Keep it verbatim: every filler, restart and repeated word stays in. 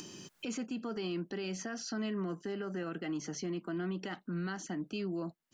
Ese tipo de empresas son el modelo de organización económica más antiguo.